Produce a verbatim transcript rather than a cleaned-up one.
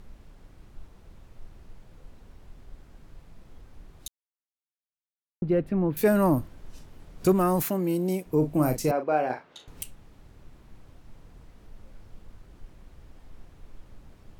Oúnjẹ tí mo fẹ́ràn tó máa ń fún mi ní okun àti agbára.